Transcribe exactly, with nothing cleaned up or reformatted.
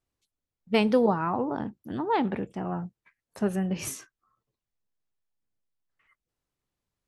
Vendo aula? Eu não lembro dela fazendo isso.